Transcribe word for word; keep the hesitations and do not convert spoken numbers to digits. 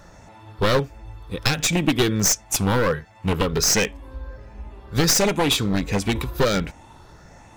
Well, it actually begins tomorrow, November sixth. This celebration week has been confirmed